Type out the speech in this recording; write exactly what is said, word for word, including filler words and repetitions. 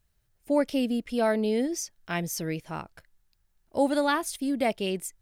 For K V P R News, I'm Sarith Hawk. Over the last few decades,